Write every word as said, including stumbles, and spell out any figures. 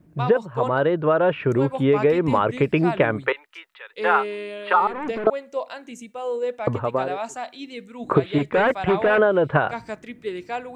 जब hamaरे द्वारा शुरू किए गए paquetes de marketing Halloween. Campaign की चर्चा Eh, चारों तरफ descuento anticipado de अब paquete हमारे calabaza y de bruja. Ya खुशी está का disparado ठिकाना न था। caja triple de Halloween.